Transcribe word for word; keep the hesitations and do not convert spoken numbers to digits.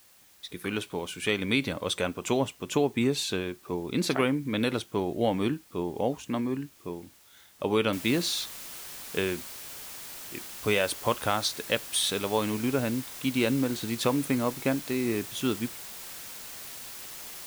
I skal følge os på vores sociale medier, også gerne på Thors, på Thor Beers øh, på Instagram, tak. Men ellers på Ord om Øl, på Aarhusen om Øl, på A Word on Beers, øh, på jeres podcast-apps, eller hvor I nu lytter henne. Giv de anmeldelser, de tommelfinger op i kant, det betyder vi.